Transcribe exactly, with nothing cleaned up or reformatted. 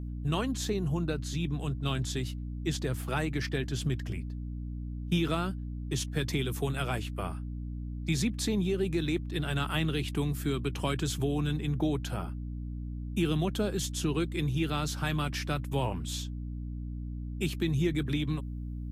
neunzehnhundertsiebenundneunzig ist er freigestelltes Mitglied. Hira ist per Telefon erreichbar. Die siebzehnjährige lebt in einer Einrichtung für betreutes Wohnen in Gotha. Ihre Mutter ist zurück in Hiras Heimatstadt Worms. Ich bin hier geblieben,